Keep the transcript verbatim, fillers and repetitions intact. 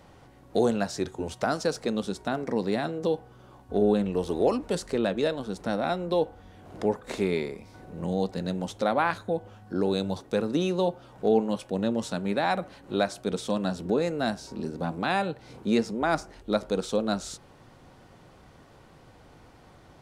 o en las circunstancias que nos están rodeando, o en los golpes que la vida nos está dando, porque no tenemos trabajo, lo hemos perdido, o nos ponemos a mirar, las personas buenas les va mal, y es más, las personas